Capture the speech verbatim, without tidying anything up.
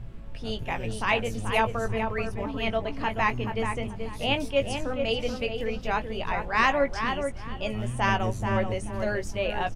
peak. I'm excited to see how Bourbon Breeze will handle the cutback in distance and gets her maiden victory jockey Irad Ortiz in the saddle for this Thursday of